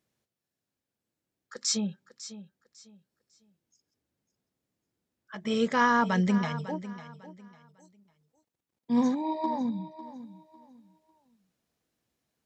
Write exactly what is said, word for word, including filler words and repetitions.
그치. 그치. 그치. 그치. 아, 내가 만든 게 아니고? 어.